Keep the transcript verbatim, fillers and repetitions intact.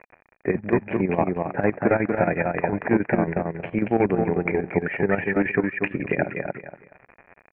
デッドキーはタイプライターやコンピューターのキーボードにおける特殊な修飾キーである。